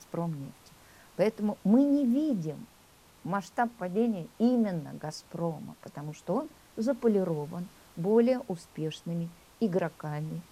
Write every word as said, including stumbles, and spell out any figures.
с Промнефтью. Поэтому мы не видим масштаб падения именно «Газпрома», потому что он заполирован более успешными игроками